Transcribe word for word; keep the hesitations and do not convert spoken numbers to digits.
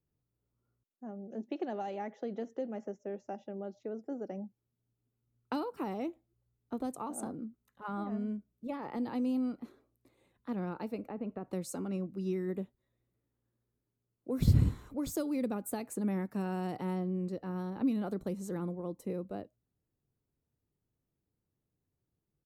Um, and speaking of, I actually just did my sister's session when she was visiting. Oh, okay. Oh, that's awesome. So, um, yeah. yeah, and I mean, I don't know. I think I think that there's so many weird. We're we're so weird about sex in America, and uh, I mean in other places around the world too. But